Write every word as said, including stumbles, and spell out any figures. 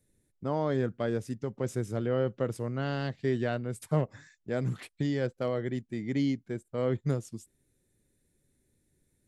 No, y el payasito pues se salió de personaje, ya no estaba, ya no quería, estaba grite y grite, estaba bien asustado.